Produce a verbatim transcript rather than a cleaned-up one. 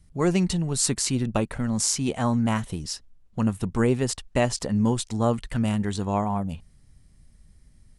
Worthington was succeeded by Colonel C L Matthews, one of the bravest, best, and most loved commanders of our army.